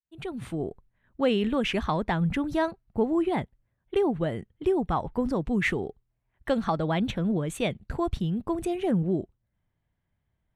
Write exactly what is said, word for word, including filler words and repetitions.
政府为落实好党中央、国务院六稳六保工作部署，更好地完成我县脱贫攻坚任务，